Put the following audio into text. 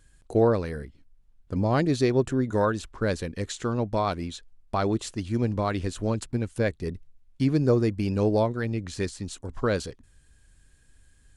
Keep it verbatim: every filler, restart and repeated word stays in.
Corollary. The mind is able to regard as present external bodies by which the human body has once been affected, even though they be no longer in existence or present.